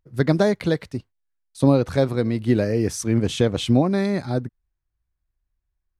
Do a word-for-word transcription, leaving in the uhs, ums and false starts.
וגם די אקלקטי. זאת אומרת, חבר'ה מגיל ה-עשרים ושבע שמונה עד